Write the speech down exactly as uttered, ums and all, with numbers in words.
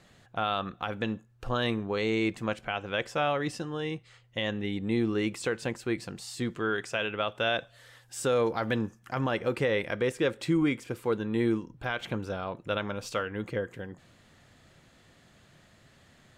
Um, I've been playing way too much Path of Exile recently, and the new league starts next week, so I'm super excited about that. So I've been, I'm like, okay, I basically have two weeks before the new patch comes out that I'm going to start a new character and